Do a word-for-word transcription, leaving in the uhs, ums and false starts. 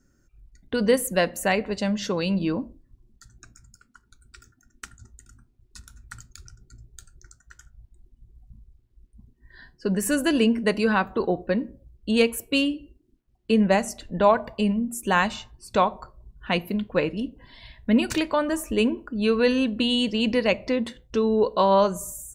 to this website which I'm showing you. So this is the link that you have to open, expinvest.in slash stock hyphen query. When you click on this link, you will be redirected to a